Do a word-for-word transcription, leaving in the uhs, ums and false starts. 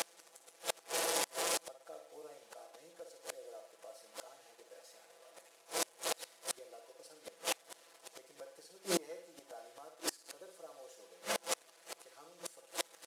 पक्का पूरा इनकार नहीं कर सकते अगर आपके पास इम्कान है कि पैसे आने वाले, ये अल्लाह को पसंद नहीं। लेकिन बदकिस्मती ये है कि ये तालीमात इस कदर फरामोश हो गई कि हम